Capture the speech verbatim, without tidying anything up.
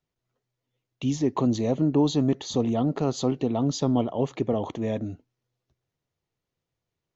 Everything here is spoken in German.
Diese Konservendose mit Soljanka sollte langsam mal aufgebraucht werden.